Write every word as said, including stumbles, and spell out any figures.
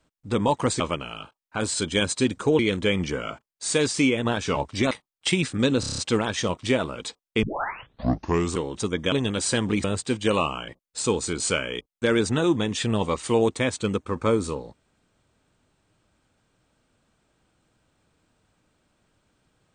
Democracy Governor has suggested Korea in danger, says C M Ashok Gehlot, Chief Minister Ashok Gehlot, in proposal to the Gillingan Assembly first of July. Sources say there is no mention of a floor test in the proposal.